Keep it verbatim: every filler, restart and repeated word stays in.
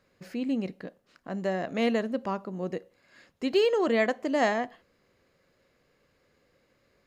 Feeling இருக்குது அந்த மேலேருந்து பார்க்கும்போது. திடீர்னு ஒரு இடத்துல